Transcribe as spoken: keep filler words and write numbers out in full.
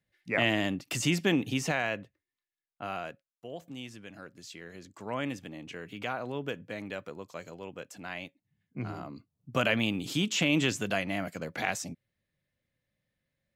Yeah. And because he's been, he's had uh, both knees have been hurt this year. His groin has been injured. He got a little bit banged up. It looked like a little bit tonight. Mm-hmm. Um, but I mean, he changes the dynamic of their passing.